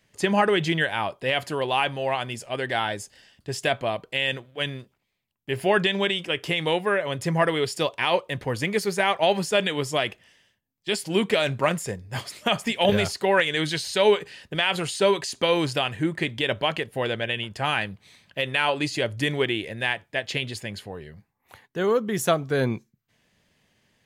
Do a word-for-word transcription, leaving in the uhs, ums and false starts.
Tim Hardaway Junior out. They have to rely more on these other guys to step up. And when before Dinwiddie like came over, and when Tim Hardaway was still out and Porzingis was out, all of a sudden it was like just Luka and Brunson. That was, that was the only yeah. scoring. And it was just so, the Mavs were so exposed on who could get a bucket for them at any time. And now at least you have Dinwiddie, and that that changes things for you. There would be something